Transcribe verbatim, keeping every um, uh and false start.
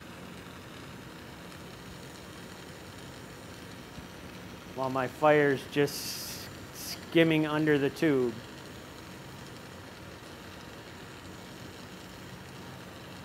while my fire's just skimming under the tube.